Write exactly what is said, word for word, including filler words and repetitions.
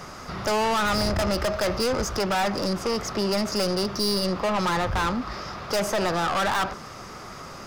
तो हम इनका मेकअप करके उसके बाद इनसे एक्सपीरियंस लेंगे कि इनको हमारा काम कैसा लगा। और आप